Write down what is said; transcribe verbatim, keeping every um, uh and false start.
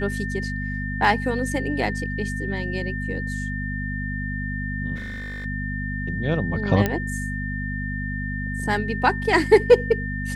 o fikir. Belki onu senin gerçekleştirmen gerekiyordur. Hmm. Bilmiyorum, bakalım. Evet. Sen bir bak ya.